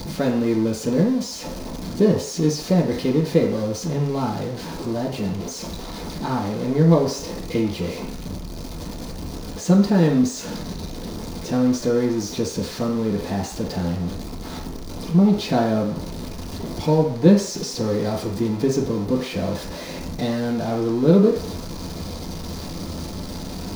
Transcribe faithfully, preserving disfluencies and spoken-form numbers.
Friendly listeners, this is Fabricated Fables and Live Legends. I am your host, A J. Sometimes telling stories is just a fun way to pass the time. My child pulled this story off of the invisible bookshelf, and I was a little bit